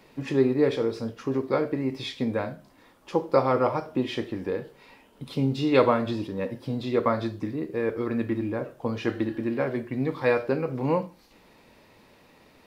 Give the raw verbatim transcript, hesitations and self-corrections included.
üç ile yedi yaş arasındaki çocuklar bir yetişkinden çok daha rahat bir şekilde ikinci yabancı dilini, yani ikinci yabancı dili öğrenebilirler, konuşabilirler ve günlük hayatlarını bunu